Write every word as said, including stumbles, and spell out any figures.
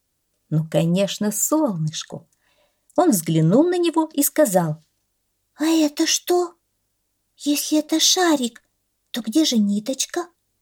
Ну, конечно, солнышку. Он взглянул на него и сказал: «А это что? Если это шарик, то где же ниточка?»